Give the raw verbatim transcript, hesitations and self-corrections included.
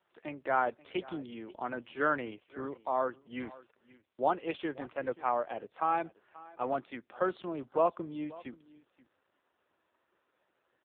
and God taking you on a journey through our youth, one issue of Nintendo Power at a time. I want to personally welcome you to